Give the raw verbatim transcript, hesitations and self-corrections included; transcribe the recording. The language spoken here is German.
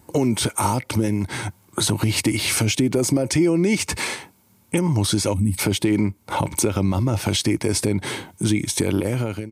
und atmen. So richtig versteht das Matteo nicht. Er muss es auch nicht verstehen. Hauptsache Mama versteht es, denn sie ist ja Lehrerin.